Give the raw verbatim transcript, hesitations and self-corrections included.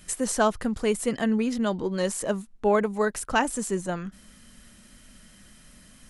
It's the self-complacent unreasonableness of Board of Works classicism.